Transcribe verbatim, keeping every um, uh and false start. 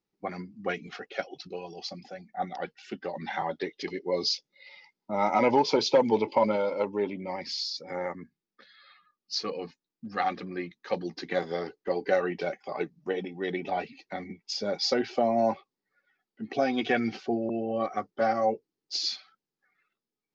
when I'm waiting for a kettle to boil or something, and I'd forgotten how addictive it was. Uh, and I've also stumbled upon a, a really nice um, sort of randomly cobbled together Golgari deck that I really, really like. And uh, so far, been playing again for about